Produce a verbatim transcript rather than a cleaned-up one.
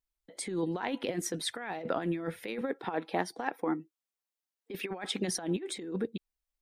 to like and subscribe on your favorite podcast platform. If you're watching us on YouTube,